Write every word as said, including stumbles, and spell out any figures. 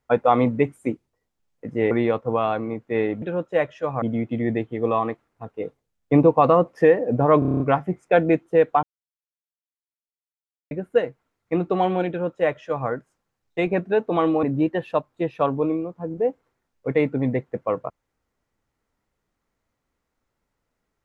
হয়তো আমি দেখছি যে অথবা এমনিতে ভিডিও হচ্ছে একশো ভিডিও টিডিও দেখি, এগুলো অনেক থাকে। কিন্তু কথা হচ্ছে ধরো গ্রাফিক্স কার্ড দিচ্ছে পাঁচ, ঠিক আছে, কিন্তু তোমার মনিটর হচ্ছে একশো হার্টজ, সেই ক্ষেত্রে তোমার যেটা সবচেয়ে সর্বনিম্ন থাকবে ওইটাই তুমি দেখতে পারবা।